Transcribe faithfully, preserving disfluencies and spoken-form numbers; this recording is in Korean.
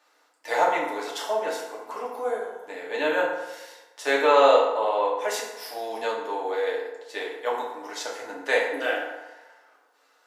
대한민국에서 처음이었을 거예요. 그럴 거예요. 네, 왜냐면 제가 어, 팔십구 년도에 이제 연극 공부를 시작했는데 네.